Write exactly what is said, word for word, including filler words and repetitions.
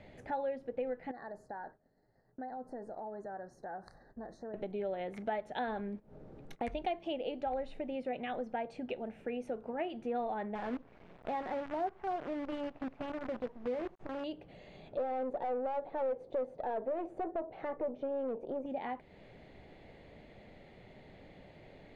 colors, but they were kind of out of stock. My Ulta is always out of stuff. I'm not sure what the deal is, but um, I think I paid eight dollars for these. Right now it was buy two, get one free, so great deal on them. And I love how in the container they're just very sleek, and I love how it's just uh, very simple packaging. It's easy to access.